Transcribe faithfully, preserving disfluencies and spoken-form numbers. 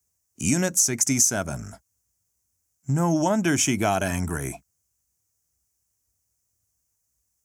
Unit sixty-seven. No wonder she got angry.